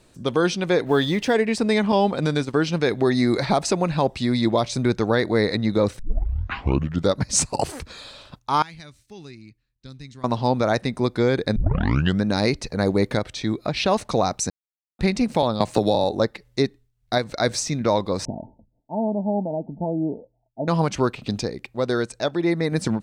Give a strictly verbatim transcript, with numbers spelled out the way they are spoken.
The version of it where you try to do something at home, and then there's a version of it where you have someone help you, you watch them do it the right way, and you go, how to do that myself. I have fully done things around the home that I think look good, and in the night, and I wake up to a shelf collapsing, painting falling off the wall. Like it, I've I've seen it all go south. I own a home, and I can tell you, I know how much work it can take. Whether it's everyday maintenance and